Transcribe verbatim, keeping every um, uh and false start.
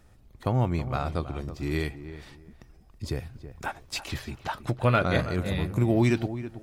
경험이 많아서 그런지 이제 나는 지킬 수 있다. 굳건하게 네, 이렇게 네. 그리고 오히려 또